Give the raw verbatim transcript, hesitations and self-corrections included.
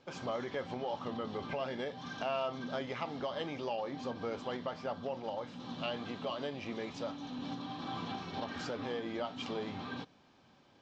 Burst mode, again, from what I can remember playing it, um, uh, you haven't got any lives on burst mode. You basically have one life, and you've got an energy meter. Like I said here, you actually